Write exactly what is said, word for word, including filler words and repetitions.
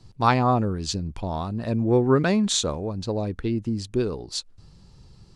My honor is in pawn and will remain so until I pay these bills.